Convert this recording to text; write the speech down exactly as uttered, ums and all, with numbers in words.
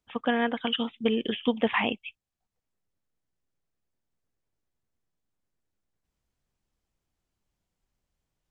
بفكر ان انا ادخل شخص بالاسلوب ده في حياتي.